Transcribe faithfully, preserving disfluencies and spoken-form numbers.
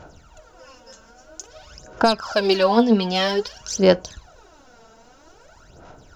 как хамелеоны меняют цвет